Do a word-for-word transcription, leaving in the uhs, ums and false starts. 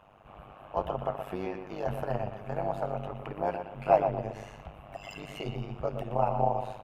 otro perfil y de frente. Tenemos a nuestro primer Reyes. Y sí, continuamos.